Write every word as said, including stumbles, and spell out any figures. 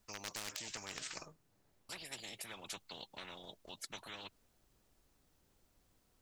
のをまた聞いてもいいですか？ぜひぜひいつでもちょっと、あの、僕が